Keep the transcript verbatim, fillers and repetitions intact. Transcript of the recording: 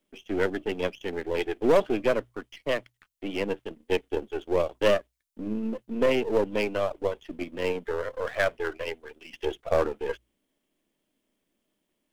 pursue everything Epstein related. But also we've got to protect the innocent victims as well that m- may or may not want to be named or, or have their name released as part of this.